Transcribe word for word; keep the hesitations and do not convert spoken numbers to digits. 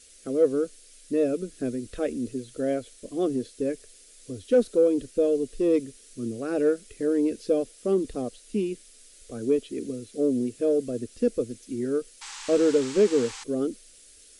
However, Neb, having tightened his grasp on his stick, was just going to fell the pig when the latter, tearing itself from Top's teeth, by which it was only held by the tip of its ear, uttered a vigorous grunt,